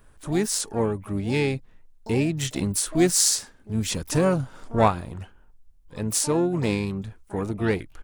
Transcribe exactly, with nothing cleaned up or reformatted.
Swiss or Gruyère, aged in Swiss Neuchâtel wine, and so named for the grape.